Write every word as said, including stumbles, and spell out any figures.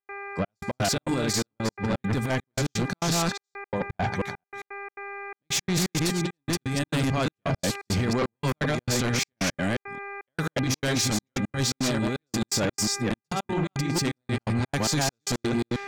Glass bottles is available at active acquisition costs or pack. Make sure you tune in to the end of the podcast to hear what both our guests are sharing, alright? Eric will be sharing some good pricing and insights, and Todd will be detailing how Max successfully